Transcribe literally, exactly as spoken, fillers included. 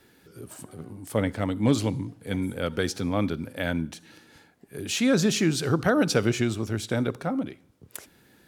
funny comic Muslim in uh, based in London, and she has issues. Her parents have issues with her stand-up comedy.